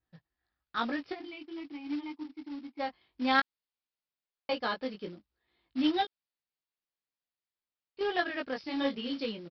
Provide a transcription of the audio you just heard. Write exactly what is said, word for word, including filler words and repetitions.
അമൃത്സറിലേക്കുള്ള ട്രെയിനുകളെ കുറിച്ച് ചോദിച്ച് ഞാൻ കാത്തിരിക്കുന്നു. നിങ്ങൾ ുള്ളവരുടെ പ്രശ്നങ്ങൾ ഡീൽ ചെയ്യുന്നു.